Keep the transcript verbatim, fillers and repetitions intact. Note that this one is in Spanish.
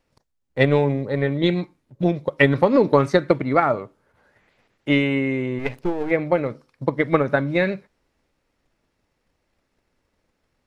en, un, en el mismo, un, en el fondo un concierto privado. Y estuvo bien, bueno, porque bueno, también